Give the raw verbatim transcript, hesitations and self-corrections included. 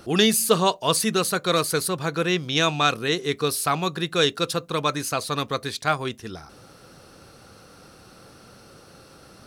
ଉଣେଇଶ ଶହ ଅଶୀ ଦଶକର ଶେଷ ଭାଗରେ ମିଆଁମାରରେ ଏକ ସାମଗ୍ରିକ ଏକଛତ୍ରବାଦୀ ଶାସନ ପ୍ରତିଷ୍ଠା ହୋଇଥିଲା।